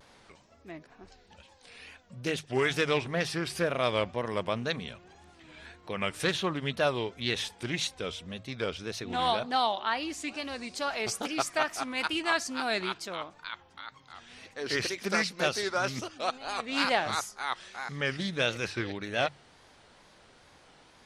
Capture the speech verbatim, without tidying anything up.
Venga. Después de dos meses cerrada por la pandemia, con acceso limitado y estrictas medidas de seguridad... No, no, ahí sí que no he dicho estrictas medidas, no he dicho... Estrictas, estrictas medidas. medidas. Medidas de seguridad.